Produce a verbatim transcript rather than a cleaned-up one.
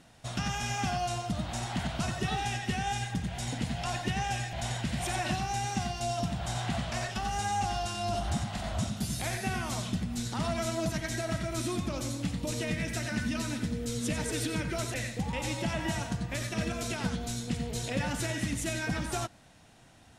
En Italia está loca, el hacer sincera no